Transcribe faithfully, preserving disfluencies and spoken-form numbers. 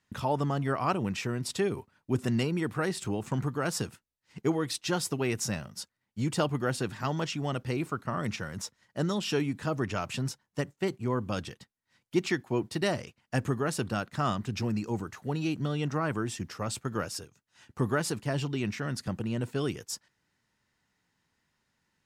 Call them on your auto insurance too with the Name Your Price tool from Progressive. It works just the way it sounds. You tell Progressive how much you want to pay for car insurance, and they'll show you coverage options that fit your budget. Get your quote today at Progressive dot com to join the over twenty-eight million drivers who trust Progressive. Progressive Casualty Insurance Company and Affiliates.